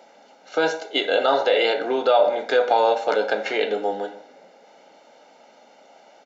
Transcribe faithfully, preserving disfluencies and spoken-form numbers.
First, it announced that it had ruled out nuclear power for the country at the moment.